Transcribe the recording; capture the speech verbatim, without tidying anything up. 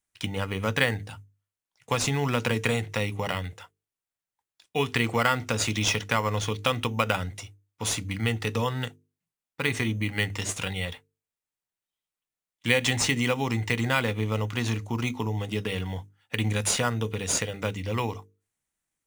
chi ne aveva trenta, quasi nulla tra i trenta e i quaranta. Oltre i quaranta si ricercavano soltanto badanti, possibilmente donne, preferibilmente straniere. Le agenzie di lavoro interinale avevano preso il curriculum di Adelmo, ringraziando per essere andati da loro.